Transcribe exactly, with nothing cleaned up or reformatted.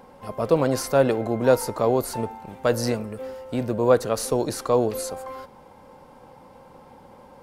А потом они стали углубляться колодцами под землю и добывать рассол из колодцев.